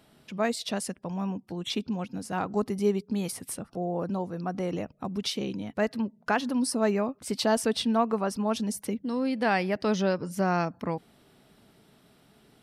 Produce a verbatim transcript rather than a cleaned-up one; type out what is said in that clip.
Ошибаюсь, сейчас это, по-моему, получить можно за год и девять месяцев по новой модели обучения. Поэтому каждому свое. Сейчас очень много возможностей. Ну и да, я тоже за про.